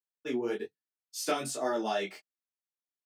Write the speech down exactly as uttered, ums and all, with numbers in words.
Hollywood, stunts are like